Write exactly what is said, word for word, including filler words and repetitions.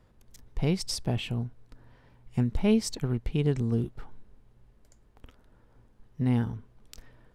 paste special, and paste a repeated loop. Now,